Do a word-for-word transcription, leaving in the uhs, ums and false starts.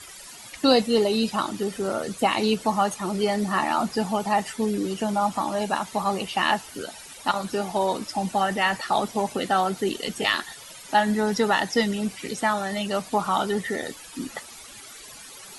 设计了一场就是假意富豪强奸他，然后最后他出于正当防卫把富豪给杀死，然后最后从富豪家逃脱回到了自己的家，完了之后就把罪名指向了那个富豪，就是